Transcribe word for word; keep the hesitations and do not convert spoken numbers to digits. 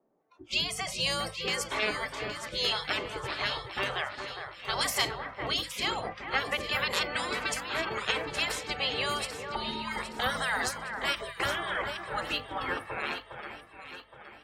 Jesus used his power to heal and to heal others. Now listen, we too have been given enormous power and gifts to be used for others, that God would be glorified.